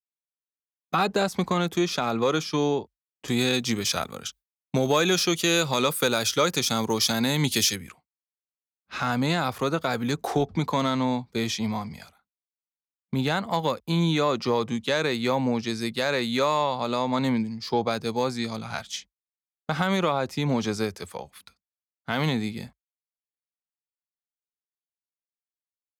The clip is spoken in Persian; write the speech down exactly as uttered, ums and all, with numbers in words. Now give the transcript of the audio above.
بعد دست میکنه توی شلوارش و توی جیب شلوارش. موبایلشو که حالا فلش لایتش هم روشنه میکشه بیرون. همه افراد قبیله کپ میکنن و بهش ایمان میارن. میگن آقا این یا جادوگره یا معجزه‌گره یا حالا ما نمیدونیم شعبده بازی، حالا هرچی. به همین راحتی معجزه اتفاق افتاد. همینه دیگه.